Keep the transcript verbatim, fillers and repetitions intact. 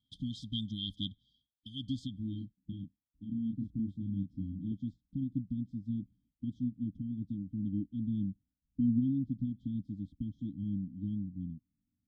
Spurs being drafted. I disagree that Aaron Rodgers is on my team. It just kind of condenses it, gets your, your targets in front of you, and then be willing to take chances, especially on young running.